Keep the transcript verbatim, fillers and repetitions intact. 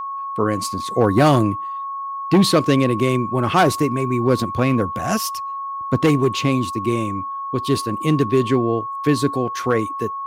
for instance, or Young, do something in a game when Ohio State maybe wasn't playing their best, but they would change the game with just an individual physical trait that